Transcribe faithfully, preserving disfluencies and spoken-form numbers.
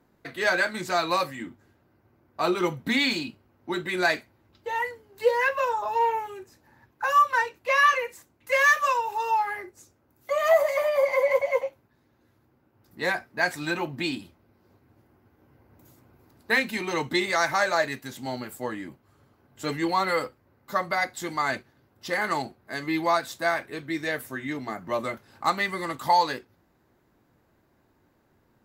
Like, yeah, that means I love you. A little B would be like, that devil horns. Oh my God, it's devil horns. Yeah, that's little B. Thank you, little B. I highlighted this moment for you. So if you want to come back to my channel and rewatch that, it'll be there for you, my brother. I'm even going to call it